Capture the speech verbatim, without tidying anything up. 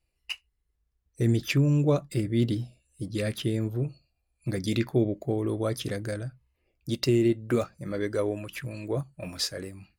Emicungwa ebiri egya kyenvu nga giriko obukoola obwa kiragala giteereddwa emabega w'omucungwa omusalemu.